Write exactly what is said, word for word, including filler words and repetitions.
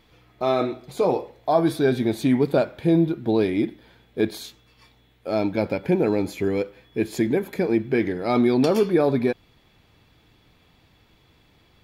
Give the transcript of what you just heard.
Um, so, obviously, as you can see, with that pinned blade, it's um, got that pin that runs through it. It's significantly bigger. Um, you'll never be able to get